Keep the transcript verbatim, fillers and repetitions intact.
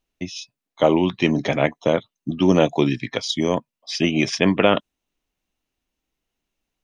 estableix que l'últim caràcter d'una codificació sigui sempre